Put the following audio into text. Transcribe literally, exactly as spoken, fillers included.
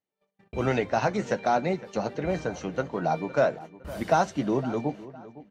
उन्होंने कहा कि सरकार ने चौहत्तरवें संशोधन को लागू कर विकास की डोर लोगों